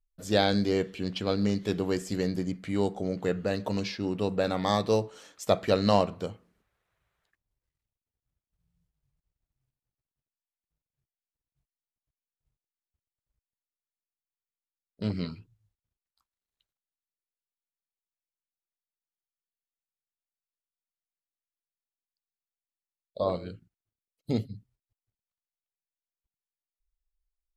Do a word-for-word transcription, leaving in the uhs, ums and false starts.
aziende, principalmente dove si vende di più o comunque è ben conosciuto, ben amato, sta più al nord. Mhm. Ovvio.